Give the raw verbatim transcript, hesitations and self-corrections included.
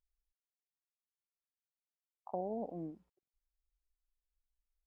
어, 응.